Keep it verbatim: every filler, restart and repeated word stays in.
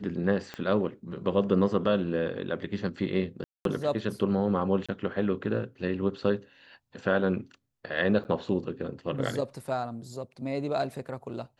للناس في الأول، ب بغض النظر بقى ال الapplication فيه إيه، بس هو الapplication بالضبط. طول ما هو معمول شكله حلو كده، تلاقي الwebsite فعلًا عينك مبسوطة كده وأنت تتفرج عليه. بالضبط فعلًا، بالضبط، ما هي دي بقى الفكرة كلّها.